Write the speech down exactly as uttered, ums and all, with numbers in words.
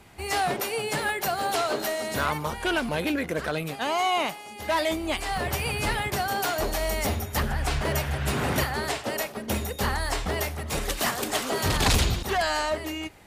நான் மக்களை மகிழ் வைக்கிற கலைஞர். கலைஞர்